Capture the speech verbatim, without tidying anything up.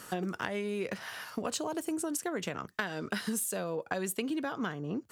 Um, I watch a lot of things on Discovery Channel. Um, so I was thinking about mining.